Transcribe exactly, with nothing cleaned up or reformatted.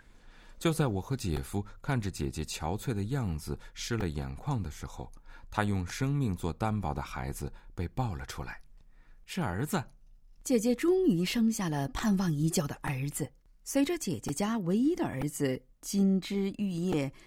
就在我和姐夫看着姐姐憔悴的样子湿了眼眶的时候，他用生命做担保的孩子被抱了出来，是儿子。姐姐终于生下了盼望已久的儿子。随着姐姐家唯一的儿子金枝玉叶